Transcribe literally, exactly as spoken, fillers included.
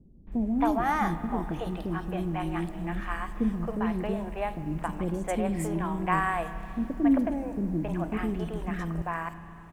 แต่ว่าหมอเห็นถึงความเปลี่ยนแปลงอย่างหนึ่งนะคะคุณบาสก็ยังเรียกสามารถที่จะเรียกชื่อน้องได้มันก็เป็นเป็นหนทางที่ดีนะคะคุณบาส